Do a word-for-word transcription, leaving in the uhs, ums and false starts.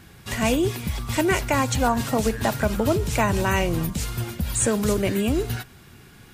ไทยคณะการฉลองโควิด สิบเก้า การឡើងសូមលោកអ្នកនាង